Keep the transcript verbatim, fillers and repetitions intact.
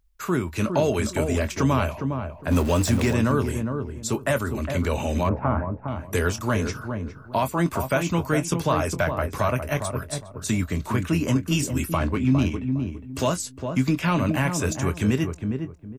Crew can Crew always can go always the extra mile, extra mile, and the ones who get in early, in early so everyone so can go home on time. on time. There's Grainger, Grainger, offering professional-grade supplies backed by product experts, experts, so you can quickly and easily find what you need. Plus, you can count on access to a committed